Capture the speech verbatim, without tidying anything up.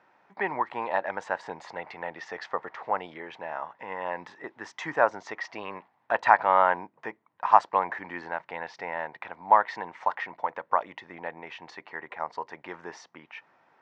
I've been working at M S F since nineteen ninety-six for over twenty years now, and it, this two thousand sixteen attack on the hospital in Kunduz in Afghanistan kind of marks an inflection point that brought you to the United Nations Security Council to give this speech.